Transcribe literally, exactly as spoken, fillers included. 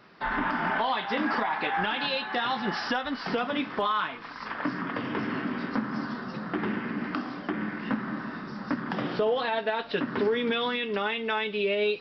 Oh, I didn't crack it. ninety-eight thousand seven hundred seventy-five. So we'll add that to three million nine hundred ninety-eight.